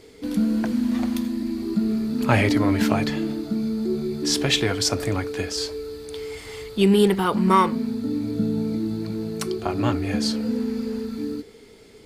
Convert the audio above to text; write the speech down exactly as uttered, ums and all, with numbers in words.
I hate it when we fight. Especially over something like this. You mean about Mum? About Mum, yes.